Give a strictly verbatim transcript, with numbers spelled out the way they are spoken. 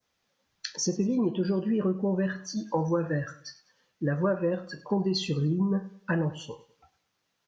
Cette ligne est aujourd'hui reconvertie en voie verte, la voie verte Condé-sur-Lyme - Alençon.